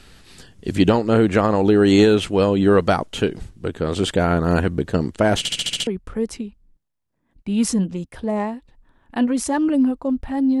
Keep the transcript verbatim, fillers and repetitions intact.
If you don't know who John O'Leary is, well, you're about to, because this guy and I have become fast. Very pretty, decently clad, and resembling her companion.